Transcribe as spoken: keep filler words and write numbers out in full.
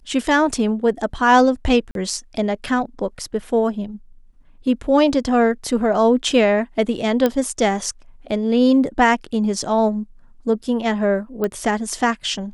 She found him with a pile of papers and account books before him. He pointed her to her old chair at the end of his desk and leaned back in his own, looking at her with satisfaction.